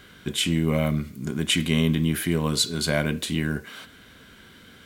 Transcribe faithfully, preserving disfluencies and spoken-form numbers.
that you um, that you gained and you feel is, is added to your